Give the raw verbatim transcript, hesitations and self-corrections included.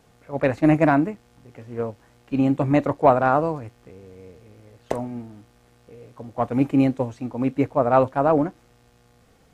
operaciones grandes, de qué sé yo, quinientos metros cuadrados, este, son eh, como cuatro mil quinientos o cinco mil pies cuadrados cada una.